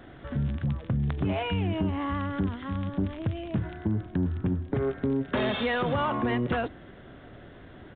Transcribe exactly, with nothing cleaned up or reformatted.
Yeah, yeah. If you want me to